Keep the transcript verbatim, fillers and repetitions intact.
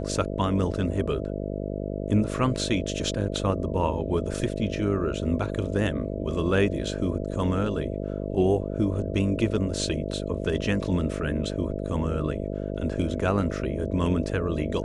sat by Milton Hibberd. In the front seats just outside the bar were the fifty jurors, and back of them were the ladies who had come early, or who had been given the seats of their gentlemen friends who had come early, and whose gallantry had momentarily got